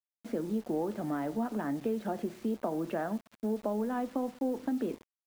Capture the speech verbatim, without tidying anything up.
紹伊古同埋烏克蘭基礎設施部長庫布拉科夫分別